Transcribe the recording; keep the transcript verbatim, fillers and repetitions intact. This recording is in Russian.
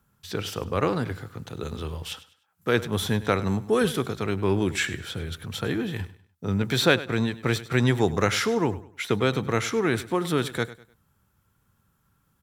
Министерства обороны, или как он тогда назывался, по этому санитарному поезду, который был лучший в Советском Союзе, написать про, не, про, про него брошюру, чтобы эту брошюру использовать как